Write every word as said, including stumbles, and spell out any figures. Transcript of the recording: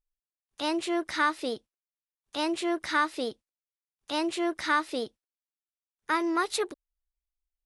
Andrew Coffey. Andrew Coffey. Andrew Coffey. I'm much obliged.